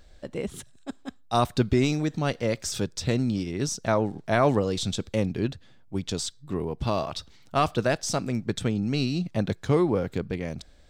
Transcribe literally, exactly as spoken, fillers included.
at this. After being with my ex for ten years, our our relationship ended. We just grew apart. After that, something between me and a co-worker began.